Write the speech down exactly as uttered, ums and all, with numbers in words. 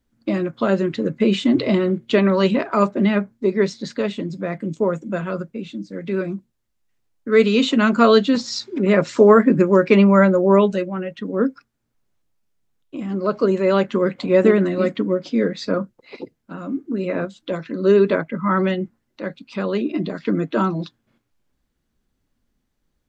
and apply them to the patient, and generally ha- often have vigorous discussions back and forth about how the patients are doing. The radiation oncologists, we have four who could work anywhere in the world they wanted to work. And luckily they like to work together and they like to work here. So um, we have Doctor Liu, Doctor Harmon, Doctor Kelly, and Doctor McDonald.